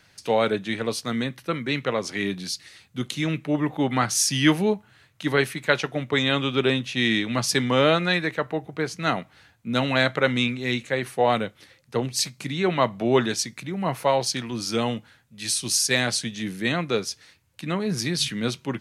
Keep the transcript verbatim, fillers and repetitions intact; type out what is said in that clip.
história de relacionamento também pelas redes, do que um público massivo que vai ficar te acompanhando durante uma semana e daqui a pouco pensa, não, não é para mim, e aí cai fora. Então se cria uma bolha, se cria uma falsa ilusão de sucesso e de vendas que não existe, mesmo porque